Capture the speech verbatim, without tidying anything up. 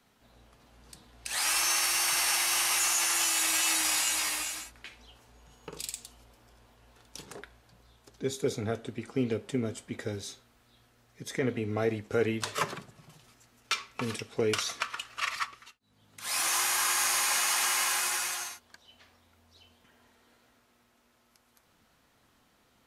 This doesn't have to be cleaned up too much because it's going to be mighty puttied into place.